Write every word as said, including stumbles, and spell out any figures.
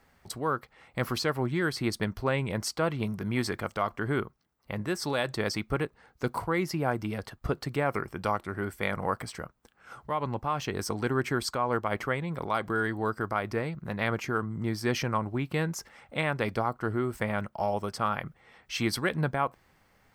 work, and for several years he has been playing and studying the music of Doctor Who. And this led to, as he put it, the crazy idea to put together the Doctor Who fan orchestra. Robin LaPasha is a literature scholar by training, a library worker by day, an amateur musician on weekends, and a Doctor Who fan all the time. She has written about